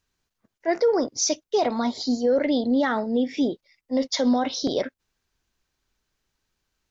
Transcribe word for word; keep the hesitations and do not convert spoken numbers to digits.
Rydw i'n sicr mai hi yw'r un iawn i fi yn y tymor hir.